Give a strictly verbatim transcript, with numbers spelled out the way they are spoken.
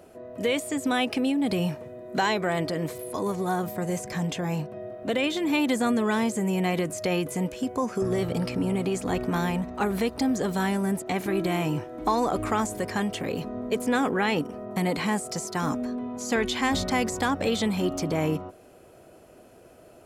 This is my community, vibrant and full of love for this country. But Asian hate is on the rise in the United States, and people who live in communities like mine are victims of violence every day, all across the country. It's not right, and it has to stop. Search hashtag Stop Asian Hate today